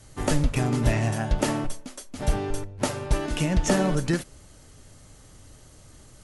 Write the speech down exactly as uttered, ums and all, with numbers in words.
Think I'm mad. Can't tell the difference.